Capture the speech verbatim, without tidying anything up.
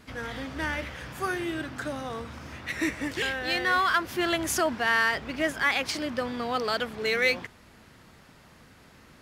Another night for you to call. You know, I'm feeling so bad because I actually don't know a lot of lyrics.